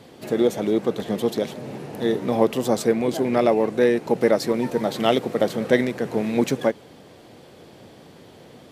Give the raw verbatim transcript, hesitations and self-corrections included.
Ministerio de Salud y Protección Social. Eh, nosotros hacemos una labor de cooperación internacional, de cooperación técnica con muchos países.